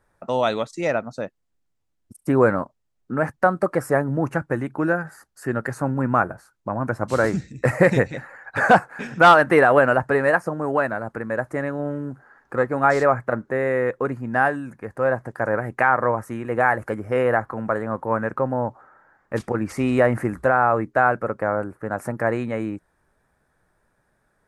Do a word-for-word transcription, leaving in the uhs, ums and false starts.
o algo así era, no sé. Sí, bueno, no es tanto que sean muchas películas, sino que son muy malas. Vamos a empezar por ahí. No, mentira. Bueno, las primeras son muy buenas. Las primeras tienen un, creo que un aire bastante original, que esto de las carreras de carros, así legales, callejeras, con Brian O'Connor como el policía infiltrado y tal, pero que al final se encariña y